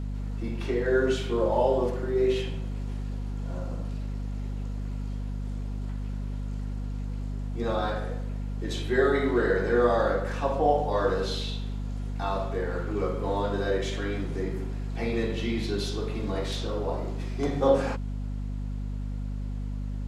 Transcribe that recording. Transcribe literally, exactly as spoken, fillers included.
He cares for all of creation. Uh, you know, I, it's very rare. There are a couple artists out there who have gone to that extreme. They've painted Jesus looking like Snow White. You know.